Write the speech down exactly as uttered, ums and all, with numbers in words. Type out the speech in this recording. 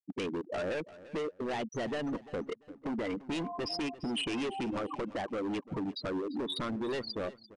David R. به رد زدن افتاده. او در این فیلم قصه کلیشه‌ای فیلم‌های خود درباره پلیس‌های لس آنجلس را